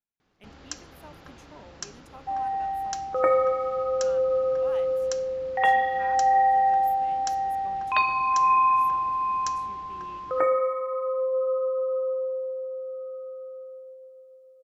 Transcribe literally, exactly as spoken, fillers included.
And even self-control. We didn't talk a lot about self-control. Um, but to have both of those things is going to require yourself to be